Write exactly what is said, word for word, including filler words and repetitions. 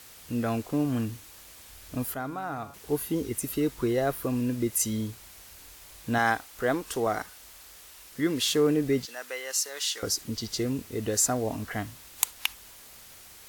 ndonko mu mframa a ofi etife epuye afam no beti na premto a wiem show no begina beye Celsius nchichem edosa wo nkran